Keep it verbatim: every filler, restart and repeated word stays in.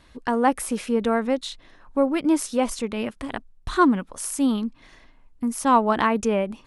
Alexei Fyodorovich, were witness yesterday of that abominable scene, and saw what I did.